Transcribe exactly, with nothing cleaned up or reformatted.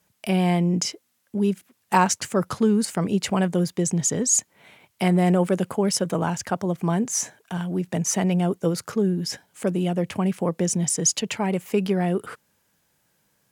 And we've asked for clues from each one of those businesses. And then over the course of the last couple of months, uh, we've been sending out those clues for the other twenty-four businesses to try to figure out